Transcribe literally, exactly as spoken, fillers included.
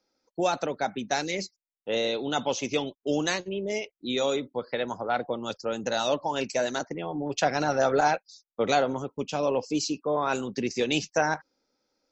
cuatro capitanes, eh, una posición unánime, y hoy pues queremos hablar con nuestro entrenador, con el que además teníamos muchas ganas de hablar, pues claro, hemos escuchado a los físicos, al nutricionista,